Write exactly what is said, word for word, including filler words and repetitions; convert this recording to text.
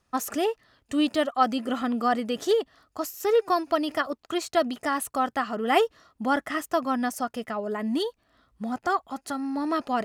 मस्कले Twitter अधिग्रहण गरेदेखि कसरी कम्पनीका उत्कृष्ट विकासकर्ताहरूलाई बर्खास्त गर्न सकेका होलान् नि? म त अचम्ममा परेँ।